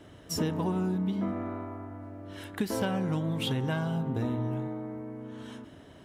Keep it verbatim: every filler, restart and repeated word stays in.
Ces brebis que s'allongeait la belle